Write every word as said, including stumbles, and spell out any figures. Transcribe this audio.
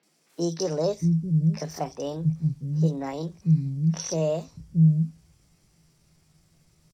i gilydd, cyffredin, hunain, lle.